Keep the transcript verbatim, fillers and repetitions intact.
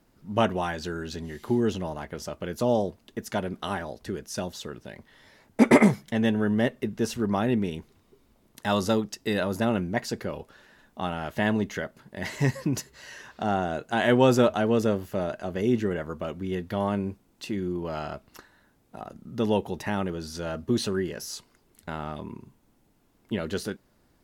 Budweisers and your Coors and all that kind of stuff, but it's all, it's got an aisle to itself sort of thing. And then rem- it, this reminded me, I was out, I was down in Mexico on a family trip, and uh, I was a, I was of uh, of age or whatever, but we had gone to uh, uh, the local town. It was uh, Bucerias, um, you know, just a